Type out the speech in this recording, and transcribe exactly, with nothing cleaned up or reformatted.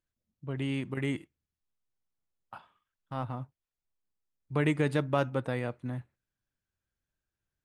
बड़ी बड़ी। हाँ हाँ। बड़ी गजब बात बताई आपने।